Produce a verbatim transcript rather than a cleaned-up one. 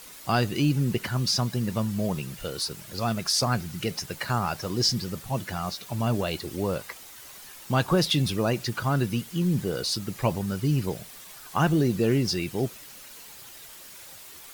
I've even become something of a morning person, as I'm excited to get to the car to listen to the podcast on my way to work. My questions relate to kind of the inverse of the problem of evil. I believe there is evil,